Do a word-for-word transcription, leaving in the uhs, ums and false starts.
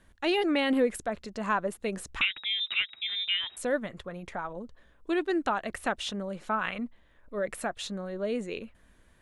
A young man who expected to have his things packed servant when he traveled would have been thought exceptionally fine or exceptionally lazy.